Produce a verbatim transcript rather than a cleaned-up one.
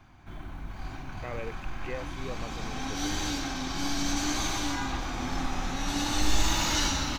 A ver, ¿qué hacía más o menos?